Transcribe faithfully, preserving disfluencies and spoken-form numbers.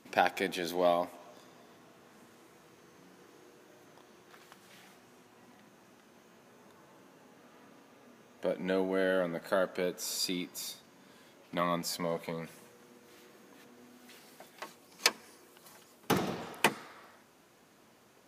package as well. But no wear on the carpets, seats, non-smoking.